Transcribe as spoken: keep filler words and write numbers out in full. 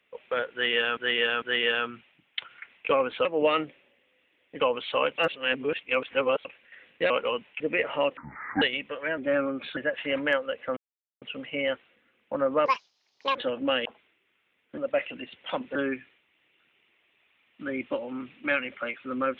but the uh, the uh, the um, driver's side, level one, the driver's side, that's an ambush. You know, never. Yeah, it's a bit hard to see, but round down on there's actually a mount that comes from here on a rubber that I've made on the back of this pump to the bottom mounting plate for the motor.